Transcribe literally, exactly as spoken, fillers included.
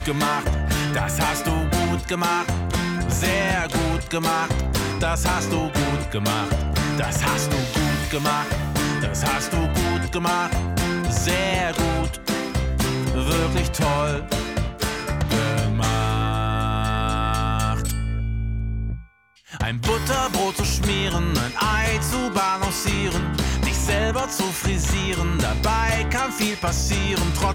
gemacht, das hast du gut gemacht, sehr gut gemacht, das hast du gut gemacht, das hast du gut gemacht, das hast du gut gemacht, sehr gut, wirklich toll gemacht. Ein Butterbrot zu schmieren, ein Ei zu balancieren, dich selber zu frisieren, dabei kann viel passieren, trotzdem